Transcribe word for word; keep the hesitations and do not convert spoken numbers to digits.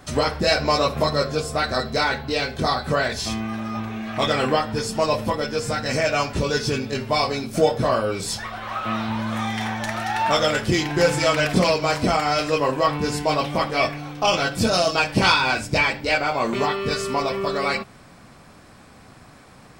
Rock that motherfucker just like a goddamn car crash. I'm gonna rock this motherfucker just like a head-on collision involving four cars. I'm gonna keep busy on the toe of my cars. I'm gonna rock this motherfucker on the toe of my cars. Goddamn, I'm gonna rock this motherfucker like